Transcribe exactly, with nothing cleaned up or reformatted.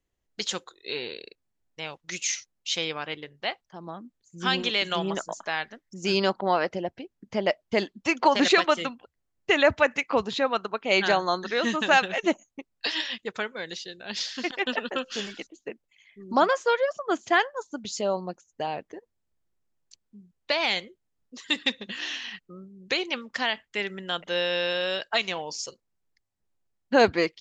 Birçok e, ne o güç şeyi var elinde. Tamam. Zihin, Hangilerinin zihin, olmasını isterdin? zihin okuma ve terapi. Tele, tele, te- konuşamadım. Telepati konuşamadım. Bak Ha. heyecanlandırıyorsun sen beni. Yaparım öyle şeyler. Seni gidi seni. Bana soruyorsun da sen nasıl bir şey olmak isterdin? Ben benim karakterimin adı Ani olsun. Tabii ki.